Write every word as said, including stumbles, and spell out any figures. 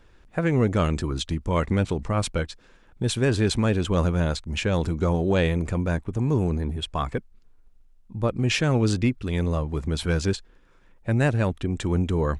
Having regard to his departmental prospects, Miss Vezius might as well have asked Michel to go away and come back with the moon in his pocket. But Michel was deeply in love with Miss Vezius, and that helped him to endure.